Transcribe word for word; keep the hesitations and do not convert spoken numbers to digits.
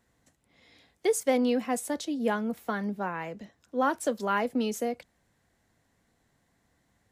This venue has such a young, fun vibe. Lots of live music,